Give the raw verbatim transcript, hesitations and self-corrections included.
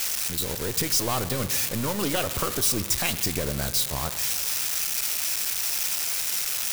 is over. It takes a lot of doing. And normally you got to purposely tank to get in that spot.